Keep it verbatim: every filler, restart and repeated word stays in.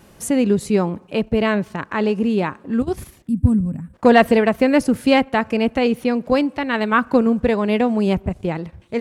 de ilusión, esperanza, alegría, luz y pólvora. Con la celebración de sus fiestas, que en esta edición cuentan además con un pregonero muy especial.